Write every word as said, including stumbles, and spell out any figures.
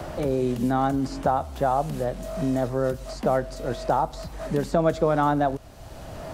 a non-stop job that never starts or stops. There's so much going on that